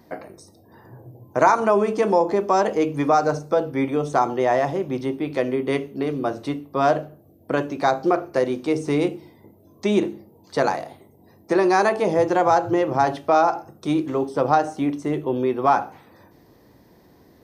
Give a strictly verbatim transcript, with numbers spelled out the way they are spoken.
रामनवमी के मौके पर एक विवादास्पद वीडियो सामने आया है। बीजेपी कैंडिडेट ने मस्जिद पर प्रतीकात्मक तरीके से तीर चलाया है। तेलंगाना के हैदराबाद में भाजपा की लोकसभा सीट से उम्मीदवार